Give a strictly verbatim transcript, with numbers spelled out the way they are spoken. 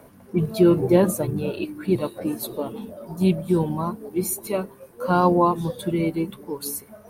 Ibyo byazanye ikwirakwizwa ry'ibyuma bisya kawa mu turere twose